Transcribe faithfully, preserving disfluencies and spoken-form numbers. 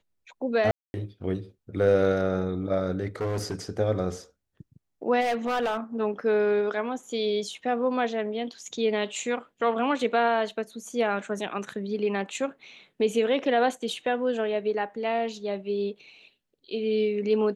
Du coup, bah, Oui, oui. La- la- l'Écosse, et cetera là, c'est- ouais, voilà. Donc, euh, vraiment, c'est super beau. Moi, j'aime bien tout ce qui est nature. Genre, vraiment, j'ai pas, j'ai pas de souci à choisir entre ville et nature. Mais c'est vrai que là-bas, c'était super beau. Genre, il y avait la plage, il y avait et les montagnes.